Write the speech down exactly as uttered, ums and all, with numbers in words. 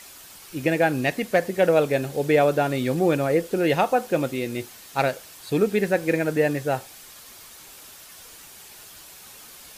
ඉගෙන ගන්න නැති පැතිකඩවල් ගැන ඔබේ අවධානය යොමු වෙනවා. ඒත් තුළ යහපත්කම තියෙන්නේ අර සුළු පිරිසක් ඉගෙන ගන්න දෙයක් නිසා